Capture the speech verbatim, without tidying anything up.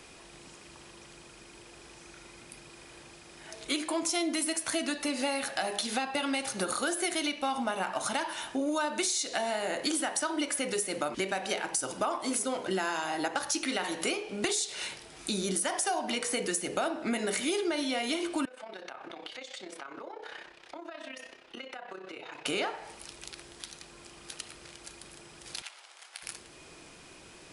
Ils contiennent des extraits de thé vert euh, qui va permettre de resserrer les pores mara okhra ou euh, ils absorbent l'excès de sébum. Les papiers absorbants, ils ont la, la particularité bish ils absorbent l'excès de sébum من غير ما يهلكوا le fond de teint. Donc كيفاش باش نستعملوهم؟ On va juste les tapoter هكايا.